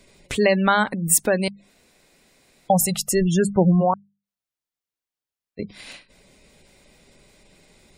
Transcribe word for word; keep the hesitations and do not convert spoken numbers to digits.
pleinement disponible consécutive juste pour moi.